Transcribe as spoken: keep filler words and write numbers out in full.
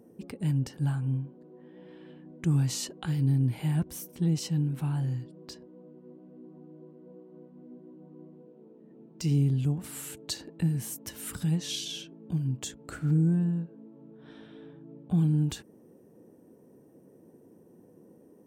entlang durch einen herbstlichen Wald. Die Luft ist frisch und kühl und